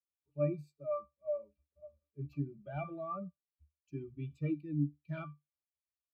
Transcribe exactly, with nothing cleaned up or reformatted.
place of, of uh, into Babylon to be taken cap